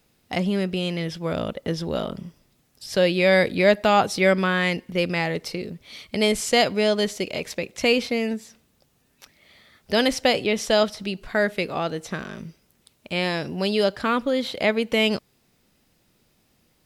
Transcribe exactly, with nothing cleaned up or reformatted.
a human being in this world as well. So your your thoughts, your mind, they matter too. And then set realistic expectations. Don't expect yourself to be perfect all the time. And when you accomplish everything,